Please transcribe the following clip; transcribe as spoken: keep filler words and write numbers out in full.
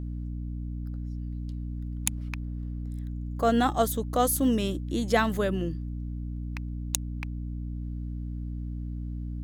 Kono osukosume ijamvuemu.